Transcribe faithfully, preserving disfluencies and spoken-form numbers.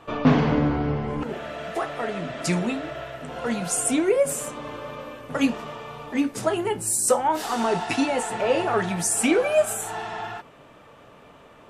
What are you doing? Are you serious? Are you... Are you playing that song on my P S A? Are you serious?